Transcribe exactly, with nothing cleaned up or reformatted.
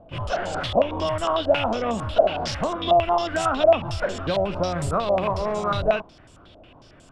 本物だろ本物だろ